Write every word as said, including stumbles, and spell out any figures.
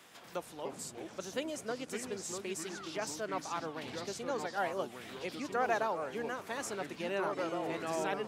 the floats. But the thing is, Nuggets has been spacing just enough out of range because he knows, like, all right, look, if you throw that out, you're not fast enough to get in on it. And decided